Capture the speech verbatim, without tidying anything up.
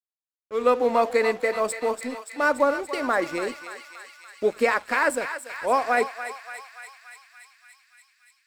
O lobo mau querendo pegar os porquinhos, mas agora não tem mais jeito. Porque a casa, ó, ó,